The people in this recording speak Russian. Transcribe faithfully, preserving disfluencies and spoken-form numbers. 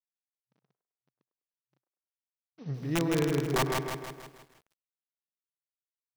Белая любовь.